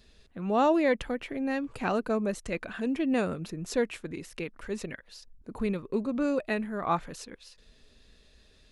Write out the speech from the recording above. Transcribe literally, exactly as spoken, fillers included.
And while we are torturing them, Calico must take a hundred gnomes in search for the escaped prisoners, the Queen of Oogaboo and her officers.